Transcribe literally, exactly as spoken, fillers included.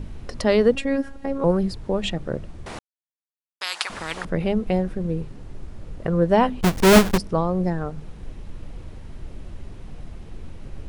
To tell you the truth, I'm only his poor shepherd. Beg your pardon. For him and for me. And with that, he threw up his long gown.